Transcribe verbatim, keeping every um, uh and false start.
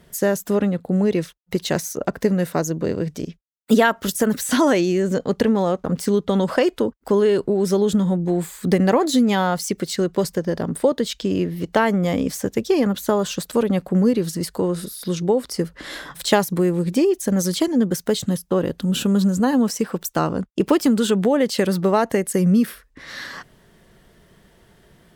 це створення кумирів під час активної фази бойових дій. Я про це написала і отримала там цілу тонну хейту. Коли у Залужного був день народження, всі почали постити там фоточки, вітання і все таке. Я написала, що створення кумирів з військовослужбовців в час бойових дій – це надзвичайно небезпечна історія, тому що ми ж не знаємо всіх обставин. І потім дуже боляче розбивати цей міф.